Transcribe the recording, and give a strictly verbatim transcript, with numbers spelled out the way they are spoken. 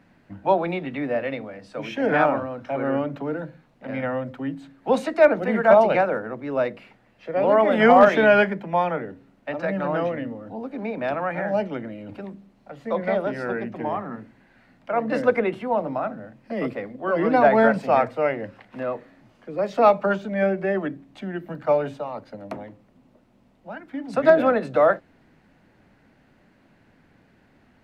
Well, we need to do that anyway, so we, we should can have uh, our own Twitter. Have our own Twitter? Yeah. I mean, our own tweets? We'll sit down and what figure it out together. It? It'll be like should I Laurel look at and you Hardy or should I look at the monitor? And I don't technology. Even know anymore. Well, look at me, man. I'm right here. I don't like looking at you. you can, I've seen okay, let's look at the today. monitor. But I'm okay. just looking at you on the monitor. Hey, okay, we're well, really you're not wearing socks, here. are you? No. Because I saw a person the other day with two different color socks, and I'm like, why do people Sometimes do that? when it's dark,